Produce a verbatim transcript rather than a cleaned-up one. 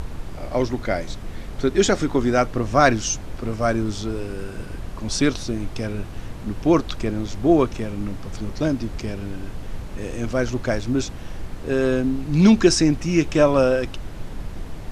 aos locais. Portanto, eu já fui convidado para vários, para vários uh, concertos, em, quer no Porto, quer em Lisboa, quer no Pavilhão Atlântico, quer uh, em vários locais, mas uh, nunca senti aquela...